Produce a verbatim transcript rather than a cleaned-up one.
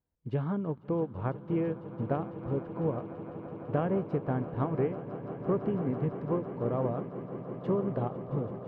ᱡᱟᱦᱟᱱ ᱚᱠᱛᱚ ᱵᱷᱟᱨᱚᱛᱤᱭᱚ ᱫᱟᱜ ᱯᱷᱟᱹᱫ ᱠᱚᱣᱟᱜ ᱫᱟᱲᱮ ᱪᱮᱛᱟᱱ ᱴᱷᱟᱣ ᱨᱮ ᱯᱨᱚᱛᱤᱱᱤᱫᱷᱤᱛᱵᱚ ᱠᱚᱨᱟᱣᱼᱟ ᱾ ᱪᱳᱞ ᱫᱟᱜ ᱯᱷᱟᱹᱫ